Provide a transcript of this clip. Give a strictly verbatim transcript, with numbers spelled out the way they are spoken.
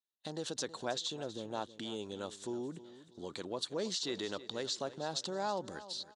And if it's a question of there not being enough food, look at what's wasted in a place like Master Albert's.